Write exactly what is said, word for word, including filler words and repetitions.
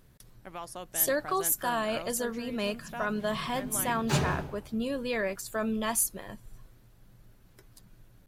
I've also been Circle Sky is a remake from the Head like, soundtrack with new lyrics from Nesmith.